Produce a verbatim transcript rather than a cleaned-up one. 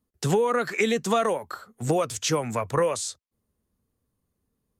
Творог или творог? Вот в чем вопрос.